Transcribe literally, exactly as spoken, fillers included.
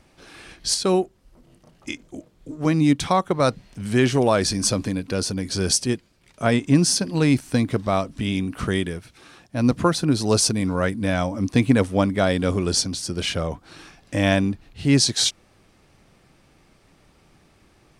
So when you talk about visualizing something that doesn't exist, it I instantly think about being creative. And the person who's listening right now, I'm thinking of one guy I know who listens to the show, and he's extremely